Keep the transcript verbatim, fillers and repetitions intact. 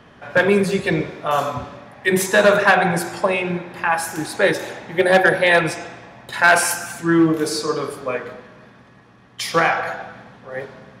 That means you can, um, instead of having this plane pass through space, you can have your hands pass through this sort of like track, right?